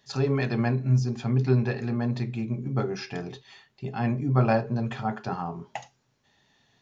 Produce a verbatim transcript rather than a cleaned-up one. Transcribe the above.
Strebenelementen sind vermittelnde Elemente gegenübergestellt, die einen überleitenden Charakter haben.